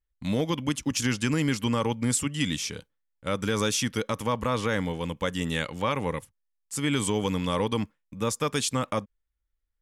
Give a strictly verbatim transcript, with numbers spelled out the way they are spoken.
Могут быть учреждены международные судилища, а для защиты от воображаемого нападения варваров цивилизованным народам достаточно от